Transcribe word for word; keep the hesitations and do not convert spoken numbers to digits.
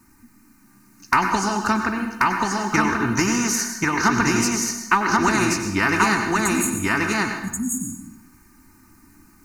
Alcohol companies, alcohol companies, you know, these, you know, companies outweigh, yet again, outweigh, yet again.